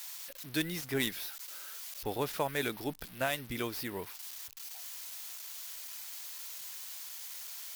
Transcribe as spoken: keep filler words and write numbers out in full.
Denise Greaves pour reformer le groupe Nine Below Zero.